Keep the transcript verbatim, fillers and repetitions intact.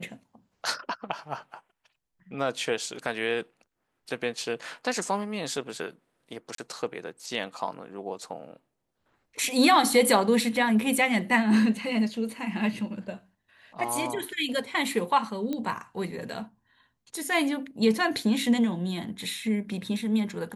成了。那确实感觉这边吃，但是方便面是不是也不是特别的健康呢？如果从是营养学角度是这样，你可以加点蛋啊，加点蔬菜啊什么的。它其实就啊，算一个碳水化合物吧，我觉得，就算就也算平时那种面，只是比平时面煮的